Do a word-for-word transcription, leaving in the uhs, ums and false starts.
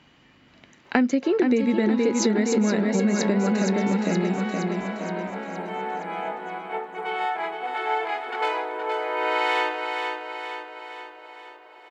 I'm taking the I'm baby taking benefits to rest more at home and spend more time with my family.